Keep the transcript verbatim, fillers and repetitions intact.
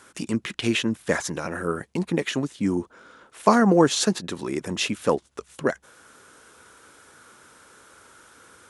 the imputation fastened on her in connection with you far more sensitively than she felt the threat.